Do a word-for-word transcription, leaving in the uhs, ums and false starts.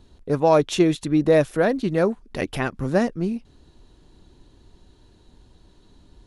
If I choose to be their friend, you know, they can't prevent me.